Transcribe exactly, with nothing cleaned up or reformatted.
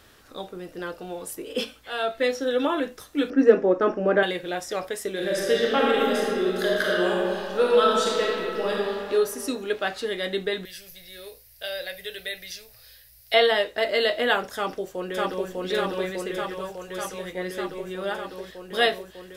On peut maintenant commencer. Euh, personnellement, le truc le plus important pour moi dans les relations, en fait, c'est le respect. Je n'ai pas de respect de très très long. Je veux vraiment toucher quelques points. Et aussi, si vous voulez partir regarder Belle Bijou vidéo, euh, la vidéo de Belle Bijou, elle a, elle, elle est entrée en profondeur. En profondeur, en profondeur, en profondeur, en profondeur, en profondeur, en profondeur. Bref,